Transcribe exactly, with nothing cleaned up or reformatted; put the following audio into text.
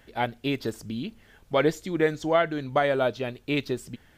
and H S B, but the students who are doing biology and H S B